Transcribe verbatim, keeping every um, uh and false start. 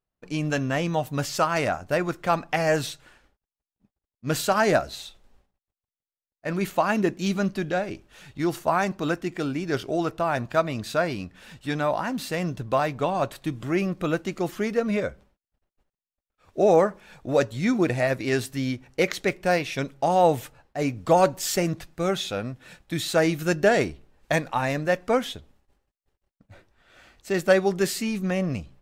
in the name of Messiah. They would come as messiahs. And we find it even today. You'll find political leaders all the time coming saying, you know, I'm sent by God to bring political freedom here. Or what you would have is the expectation of a God-sent person to save the day. And I am that person. It says they will deceive many.